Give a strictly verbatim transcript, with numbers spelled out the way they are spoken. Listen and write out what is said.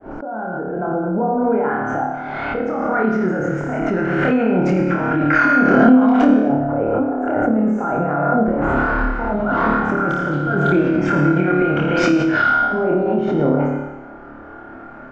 confirmed the number one reactor. Its operators are suspected of failing to properly cool them after the earthquake. Well, let's get some insight now on this from Professor Christopher Busby from the European Committee on Radiation Risk.